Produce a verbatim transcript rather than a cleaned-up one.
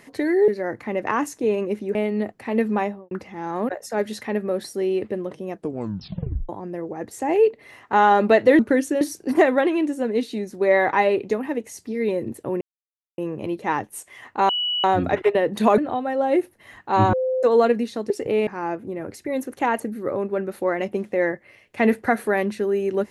are kind of asking if you in kind of my hometown. So I've just kind of mostly been looking at the ones on their website. Um, but there's a person running into some issues where I don't have experience owning any cats. Um, um, I've been a dog all my life. Um, so a lot of these shelters have, you know, experience with cats, have owned one before, and I think they're kind of preferentially looking